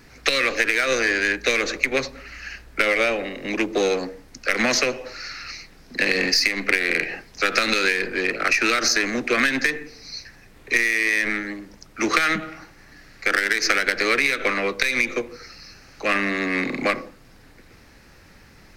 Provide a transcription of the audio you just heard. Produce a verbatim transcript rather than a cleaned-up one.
todos los delegados de, de todos los equipos. La verdad, un, un grupo hermoso, eh, siempre tratando de, de ayudarse mutuamente. Eh, Luján, que regresa a la categoría con nuevo técnico, con, bueno,